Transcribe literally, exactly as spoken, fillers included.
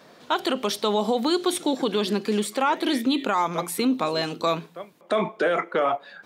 Автор поштового випуску – художник-ілюстратор з Дніпра Максим Паленко. Там терка,